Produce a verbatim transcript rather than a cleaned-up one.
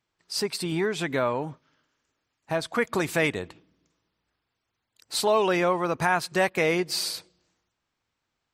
sixty years ago has quickly faded. Slowly over the past decades,